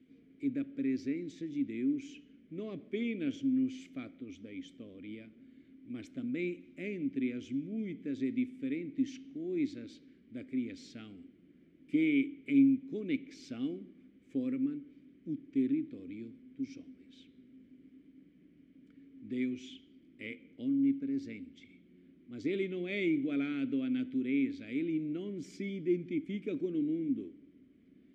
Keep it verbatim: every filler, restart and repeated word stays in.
e da presença de Deus, não apenas nos fatos da história, mas também entre as muitas e diferentes coisas da criação, que em conexão formam o território dos homens. Deus é onipresente, mas Ele não é igualado à natureza, Ele não se identifica com o mundo.